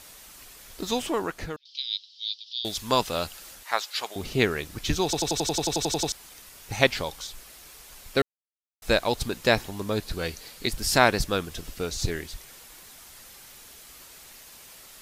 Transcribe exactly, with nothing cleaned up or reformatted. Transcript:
There's also a recurring gag where the mother has trouble hearing, which is also the hedgehogs. Their, their ultimate death on the motorway is the saddest moment of the first series.